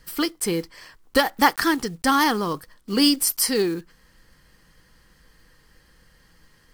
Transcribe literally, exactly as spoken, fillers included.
inflicted, that, that kind of dialogue leads to